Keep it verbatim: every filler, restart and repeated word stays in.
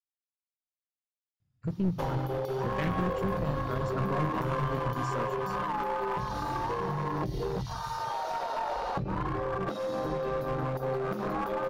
Cooking pot, the temperature can rise above one hundred degrees Celsius.